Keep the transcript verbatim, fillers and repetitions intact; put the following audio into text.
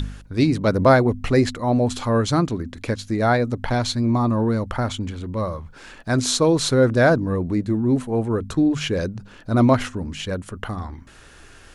These, by the by, were placed almost horizontally to catch the eye of the passing monorail passengers above, and so served admirably to roof over a tool shed and a mushroom shed for Tom.